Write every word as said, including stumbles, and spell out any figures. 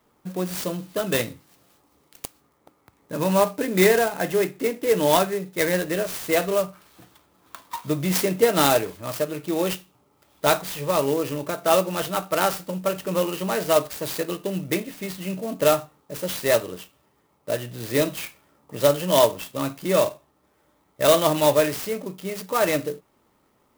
posição também. Então vamos à primeira, a de oitenta e nove, que é a verdadeira cédula do bicentenário. É uma cédula que hoje está com esses valores no catálogo, mas na praça estão praticando valores mais altos, porque essas cédulas estão bem difíceis de encontrar, essas cédulas. Tá? De duzentos cruzados novos. Então aqui, ó, ela normal vale cinco, quinze, quarenta.